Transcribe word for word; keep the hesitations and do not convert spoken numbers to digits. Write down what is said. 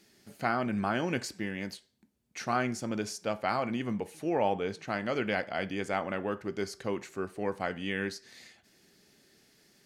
found in my own experience trying some of this stuff out, and even before all this, trying other ideas out when I worked with this coach for four or five years,